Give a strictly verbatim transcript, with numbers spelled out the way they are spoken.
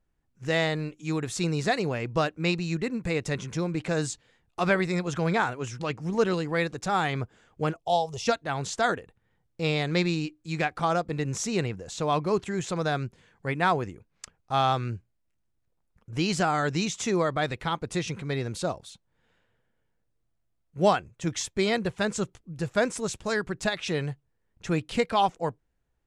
then you would have seen these anyway, but maybe you didn't pay attention to them because of everything that was going on. It was like literally right at the time when all the shutdowns started, and maybe you got caught up and didn't see any of this. So I'll go through some of them right now with you. Um, these are, these two are by the competition committee themselves. One, to expand defensive, defenseless player protection to a kickoff or